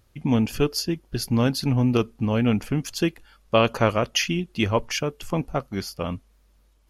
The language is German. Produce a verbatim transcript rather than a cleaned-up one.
neunzehnhundertsiebenundvierzig bis neunzehnhundertneunundfünfzig war Karatschi die Hauptstadt von Pakistan.